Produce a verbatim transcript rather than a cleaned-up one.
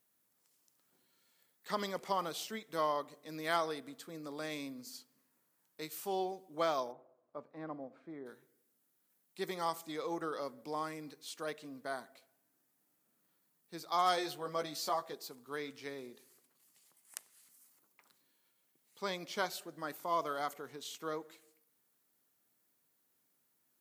Coming upon a street dog in the alley between the lanes, a full well of animal fear, giving off the odor of blind striking back. His eyes were muddy sockets of gray jade. Playing chess with my father after his stroke,